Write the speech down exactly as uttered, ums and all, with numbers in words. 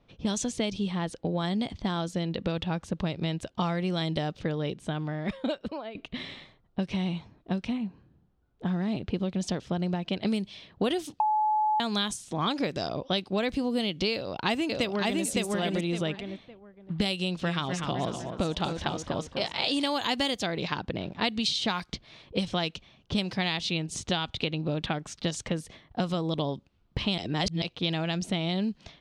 He also said he has one thousand Botox appointments already lined up for late summer. Like, okay, okay. All right. People are going to start flooding back in. I mean, what if lasts longer though? Like, what are people going to do? I think that we're going to see celebrities gonna, like gonna, begging for house for calls, calls, Botox, Botox house calls. calls. You know what? I bet it's already happening. I'd be shocked if like Kim Kardashian stopped getting Botox just because of a little pandemic. You know what I'm saying?